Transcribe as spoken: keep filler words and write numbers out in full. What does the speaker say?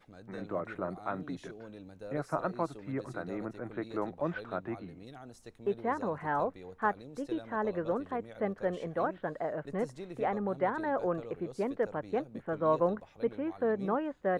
in Deutschland anbietet. Er verantwortet hier Unternehmensentwicklung und Strategie. Eterno Health hat digitale Gesundheitszentren in Deutschland eröffnet, die eine moderne und effiziente Patientenversorgung mit Hilfe neuester